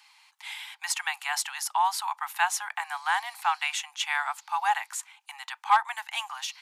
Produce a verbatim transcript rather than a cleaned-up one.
Mister Mengistu is also a professor and the Lannan Foundation Chair of Poetics in the Department of English